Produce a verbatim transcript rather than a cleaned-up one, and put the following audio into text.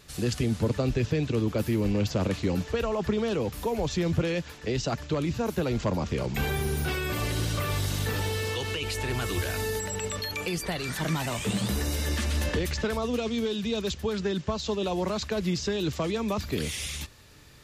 de este importante centro educativo en nuestra región. Pero lo primero, como siempre, es actualizarte la información. COPE Extremadura. Estar informado. Extremadura vive el día después del paso de la borrasca Giselle. Fabián Vázquez.